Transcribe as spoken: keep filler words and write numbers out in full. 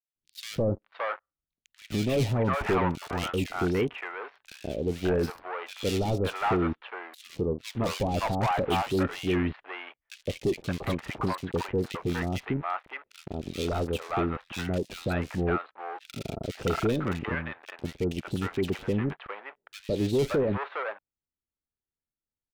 So, we know how important uh, E Q is. Uh, it avoids, it allows us to sort of not bypass, but reduce the effects and consequences of frequency masking. Um, it allows us to make sounds more uh, coherent and, and improve the chemistry between them. But there's also an